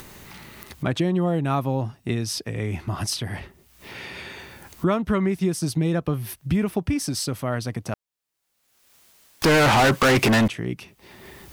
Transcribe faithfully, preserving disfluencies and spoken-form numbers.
My January novel is a monster. Run Prometheus is made up of beautiful pieces so far as I could tell. Their heartbreak and intrigue.